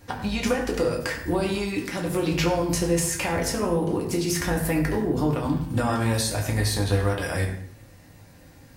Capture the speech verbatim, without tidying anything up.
You'd read the book. Were you kind of really drawn to this character, or did you kind of think, oh, hold on? No, I mean, I, I think as soon as I read it, I